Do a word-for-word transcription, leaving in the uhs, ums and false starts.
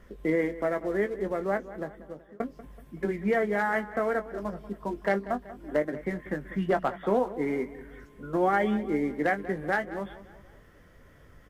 eh, para poder evaluar la situación. Y hoy día ya a esta hora podemos decir con calma, la emergencia en sí ya pasó, eh, no hay eh, grandes daños.